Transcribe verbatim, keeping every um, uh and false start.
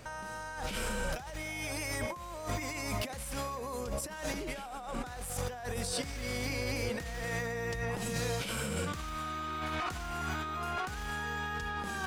غریب و بی کس و تنیا مسخر شیرینه.